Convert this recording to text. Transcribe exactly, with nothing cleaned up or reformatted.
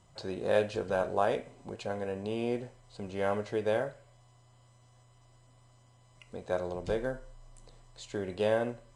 to the edge of that light, which I'm going to need some geometry there. Make that a little bigger. Extrude again,